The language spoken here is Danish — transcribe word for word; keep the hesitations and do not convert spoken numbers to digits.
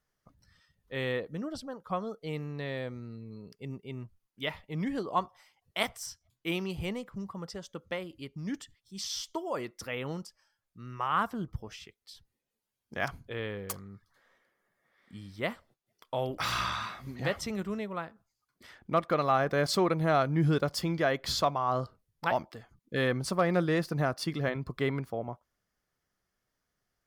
Øh, men nu er der simpelthen kommet en, øh, en, en, ja, en nyhed om, at Amy Hennig, hun kommer til at stå bag et nyt, historiedrevent Marvel-projekt. Ja. Øh, ja. Og ah, hvad ja. tænker du, Nikolaj? Not gonna lie, da jeg så den her nyhed, der tænkte jeg ikke så meget Nej. om det. Øh, men så var jeg inde og læse den her artikel herinde på Game Informer.